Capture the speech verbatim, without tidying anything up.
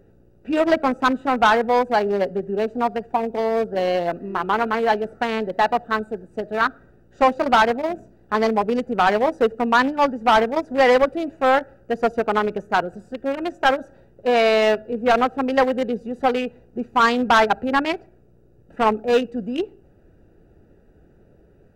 Purely consumption variables like the, the duration of the phone calls, the amount of money that you spend, the type of handset, et cetera. Social variables, and then mobility variables. So if combining all these variables, we are able to infer the socioeconomic status. The socioeconomic status, uh, if you are not familiar with it, is usually defined by a pyramid from A to D.